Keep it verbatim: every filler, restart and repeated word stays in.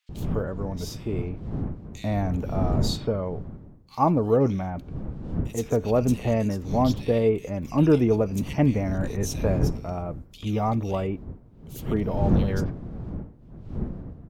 for everyone to see. And uh, so on the roadmap, it says eleven ten is launch day, and under the eleven ten banner, it says uh, Beyond Light, free to all players.